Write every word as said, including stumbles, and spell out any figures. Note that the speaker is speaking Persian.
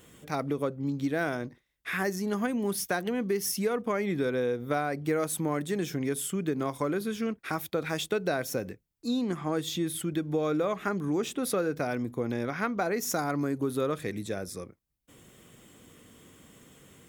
تبلیغات میگیرن هزینه‌های مستقیم بسیار پایینی داره و گراس مارجینشون یا سود ناخالصشون هفتاد هشتاد درصده. این حاشیه سود بالا هم رشد رو ساده تر میکنه و هم برای سرمایه گذارا خیلی جذابه.